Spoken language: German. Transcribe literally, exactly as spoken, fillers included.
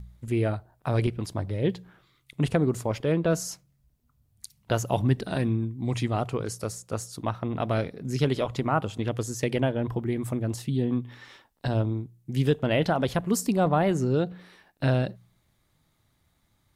wer, aber gebt uns mal Geld. Und ich kann mir gut vorstellen, dass das auch mit ein Motivator ist, das, das zu machen, aber sicherlich auch thematisch. Und ich glaube, das ist ja generell ein Problem von ganz vielen. Ähm, wie wird man älter? Aber ich habe lustigerweise äh,